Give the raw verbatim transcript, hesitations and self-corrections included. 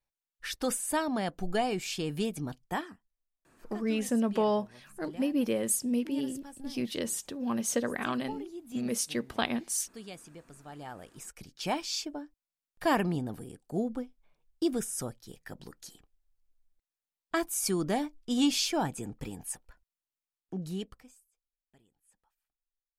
что самая пугающая ведьма та, reasonable, or maybe it is, maybe you just want to sit around and mist your plants. Что я себе позволяла из кричащего, карминовые губы и высокие каблуки. Отсюда еще один принцип — гибкость принципов.